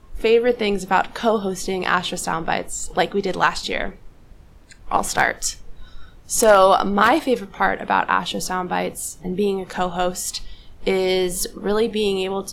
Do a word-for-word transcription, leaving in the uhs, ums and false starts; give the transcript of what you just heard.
Favorite things about co-hosting Astra Soundbites like we did last year. I'll start. So my favorite part about Astra Soundbites and being a co-host is really being able